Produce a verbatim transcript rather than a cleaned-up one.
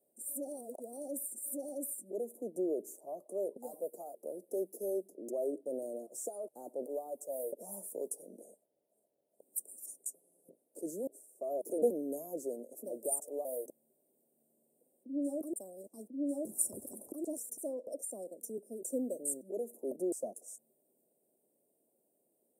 Yes, yes. What if we do a chocolate apricot birthday cake, white banana, sour apple latte, waffle timber? It's perfect. Could you fuck? Can you imagine if I got like... No, I'm sorry. I know it's so good. I'm just so excited to create Timbits. What if we do sex?